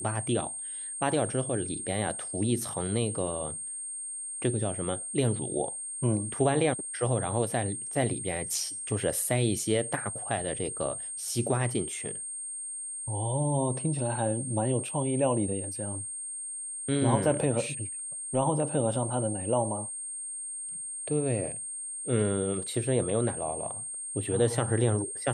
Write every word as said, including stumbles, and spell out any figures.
挖掉，挖掉之后里边呀涂一层那个这个叫什么炼乳，嗯涂完炼乳之后，然后在在里边起就是塞一些大块的这个西瓜进去。哦，听起来还蛮有创意料理的耶，这样，然后再嗯，配合，是。然后再配合上它的奶酪吗？对，嗯，其实也没有奶酪了，我觉得像是炼哦，乳，像。